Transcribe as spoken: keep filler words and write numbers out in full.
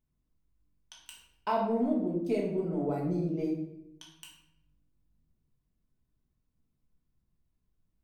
Agbụrụ m bụ nke mbụ n'ụwa niile.